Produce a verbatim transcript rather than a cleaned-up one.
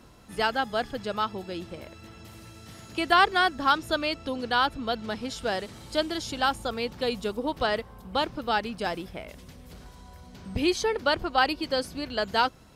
ज्यादा बर्फ जमा हो गई है। केदारनाथ धाम समेत तुंगनाथ, मद महेश्वर, चंद्रशिला समेत कई जगहों पर बर्फबारी जारी है। भीषण बर्फबारी की तस्वीर लद्दाख